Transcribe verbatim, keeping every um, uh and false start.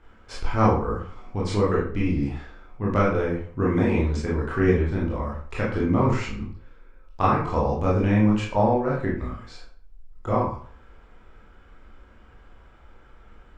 power, whatsoever it be, whereby they remain as they were created and are kept in motion, I call by the name which all recognize, God.